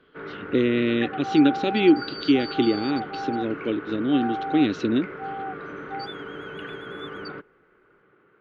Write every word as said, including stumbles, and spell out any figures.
Eh, assim, da sabe o que que é aquele A, que são os Alcoólicos Anônimos? Tu conhece, né?